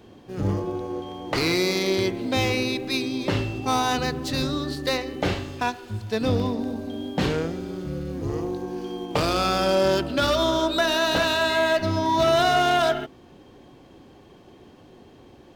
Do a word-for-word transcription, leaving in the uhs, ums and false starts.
It may be on a Tuesday afternoon, but no matter what.